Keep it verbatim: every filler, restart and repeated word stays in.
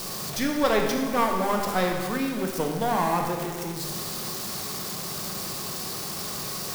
do what I do not want, I agree with the law that it is